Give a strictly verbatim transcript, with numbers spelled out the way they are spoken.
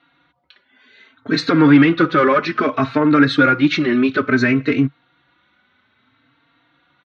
Questo movimento teologico affonda le sue radici nel mito presente in